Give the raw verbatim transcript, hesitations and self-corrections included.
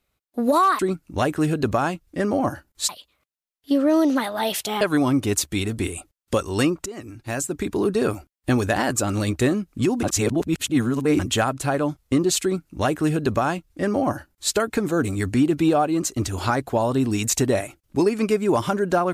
Why? Likelihood to buy, and more. You ruined my life, Dad. Everyone gets B two B, but LinkedIn has the people who do. And with ads on LinkedIn, you'll be able to relate on job title, industry, likelihood to buy, and more. Start converting your B two B audience into high-quality leads today. We'll even give you a one hundred dollars